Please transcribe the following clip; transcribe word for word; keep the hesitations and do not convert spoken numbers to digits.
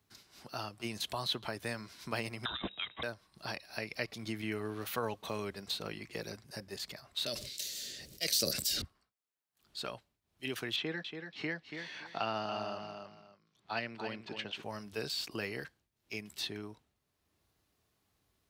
uh, being sponsored by them by any means. Uh, I, I, I can give you a referral code, and so you get a, a discount. So, excellent. So, video footage shader, shader here. here. Um, I am going I am to going transform to... this layer into